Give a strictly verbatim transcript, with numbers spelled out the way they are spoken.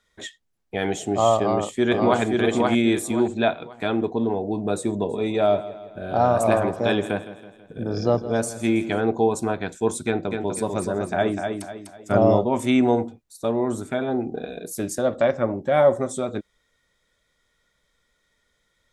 يعني مش اه مش اه مش في رتم اه واحد انت ماشي بيه سيوف، لا الكلام ده كله موجود بقى، سيوف ضوئيه، آه، اه اسلحه اه فعلا. مختلفه. آه، بالظبط. بس في كمان قوه اسمها كانت فورس كده، انت بتوظفها زي ما انت عايز. اه فالموضوع فيه ممتع. ستار وورز فعلا آه، السلسله بتاعتها ممتعه، وفي نفس الوقت